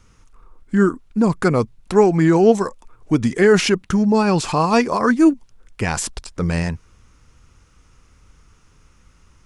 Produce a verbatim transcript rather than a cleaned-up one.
"You're not going to throw me over with the airship two miles high, are you?" gasped the man.